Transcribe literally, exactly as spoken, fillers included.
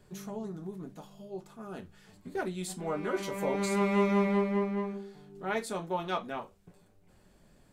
controlling the movement the whole time. You got to use more inertia, folks. Right? So I'm going up now.